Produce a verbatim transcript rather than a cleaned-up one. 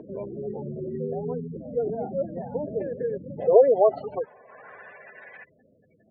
only one